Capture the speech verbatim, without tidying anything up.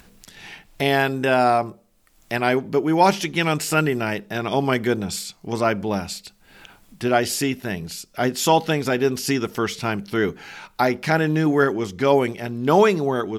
And uh, and I but we watched again on Sunday night, and oh my goodness, was I blessed. Did I see things? I saw things I didn't see the first time through. I kind of knew where it was going, and knowing where it was